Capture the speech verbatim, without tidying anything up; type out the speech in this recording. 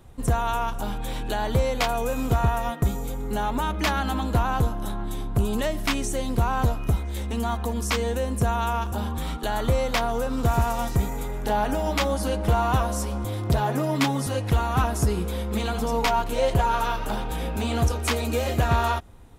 lalela wemngami namaplana mangaka nginefise ngaka ingakho ngisebenza lalela wemngami dala umuzwe klasi dala umuzwe klasi mina ngizokwakela mina ngizokuthengela